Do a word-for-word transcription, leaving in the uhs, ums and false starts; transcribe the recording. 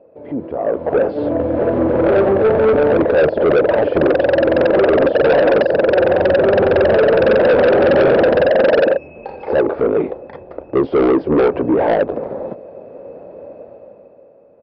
Futile quest, because for the passionate, it was. Thankfully, there's always more to be had.